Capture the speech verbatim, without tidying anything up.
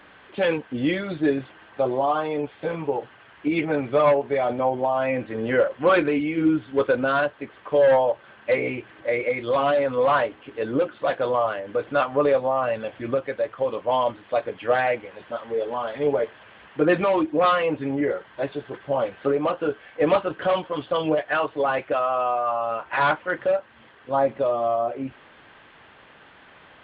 uses the lion symbol even though there are no lions in Europe. Really, they use what the Gnostics call a, a, a lion-like. It looks like a lion, but it's not really a lion. If you look at that coat of arms, it's like a dragon. It's not really a lion. Anyway, but there's no lions in Europe. That's just the point. So they must have, it must have come from somewhere else, like uh, Africa, like uh,